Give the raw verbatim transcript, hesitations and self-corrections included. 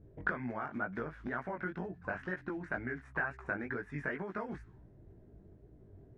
Comme moi, Madoff, il en faut un peu trop. Ça se lève tôt, ça multitask, ça négocie, ça y va au toast.